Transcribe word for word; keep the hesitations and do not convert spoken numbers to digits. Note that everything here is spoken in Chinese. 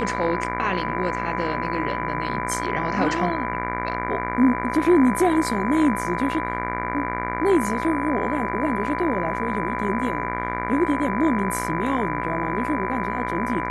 复仇霸凌过他的那个人的那一集，然后他有唱、啊、嗯，就是你既然喜欢那一集，就是那一集就是我感我感觉是对我来说有一点点有一点点莫名其妙，你知道吗？就是我感觉他整体